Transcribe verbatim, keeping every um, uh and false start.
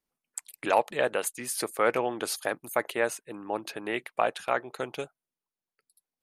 Glaubt er, dass dies zur Förderung des Fremdenverkehrs in Montenegk beitragen könnte?